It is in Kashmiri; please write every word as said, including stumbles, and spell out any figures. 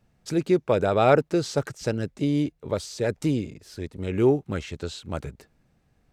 اسلحٕکہِ پٲداوار تہٕ سخٕت صنعتی وصعت سۭتۍ مِلٮ۪وو معیشتس مدد۔